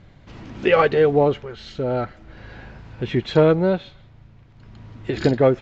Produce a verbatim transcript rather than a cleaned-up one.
the idea was was uh, as you turn this, it's going to go